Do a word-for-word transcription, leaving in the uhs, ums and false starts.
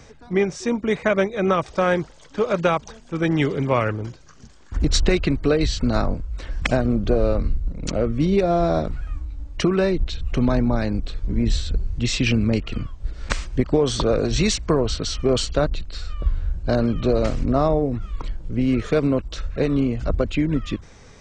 means simply having enough time to adapt to the new environment. It's taking place now, and uh, we are too late, to my mind, with decision making, because uh, this process was started, and uh, now we have not any opportunity.